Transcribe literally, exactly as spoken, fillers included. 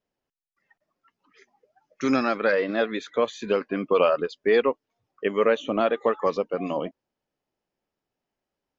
Tu non avrai i nervi scossi dal temporale, spero, e vorrai suonare qualcosa per noi.